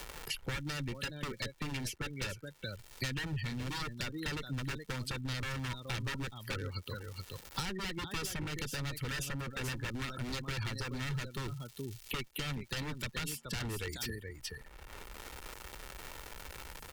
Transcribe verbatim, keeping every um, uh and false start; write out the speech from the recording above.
સ્ક્વોડના detective acting inspector Adam હેનરીએ તાત્કાલિક મદદ પહોંચાડનારાઓનો આભાર વ્યક્ત કર્યો હતો. આગ લાગી તે સમયે કે તેના થોડા સમય પહેલા ઘરમાં અન્ય કોઈ હાજર ન હતું કે કેમ તેની તપાસ ચાલી રહી છે.